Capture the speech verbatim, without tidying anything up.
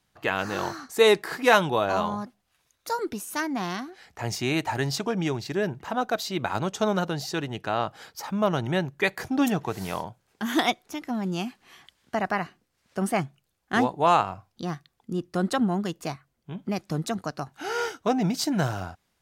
밖에 안 해요. 세일 크게 한 거예요. 어, 좀 비싸네. 당시 다른 시골 미용실은 파마값이 만 오천 원 하던 시절이니까 삼만 원이면 꽤 큰 돈이었거든요. 아, 잠깐만요. 봐라 봐라. 동생. 어? 와, 와. 야, 니 돈 좀 모은 거 있지? 응? 내 돈 좀 꺼둬. 언니 미친나.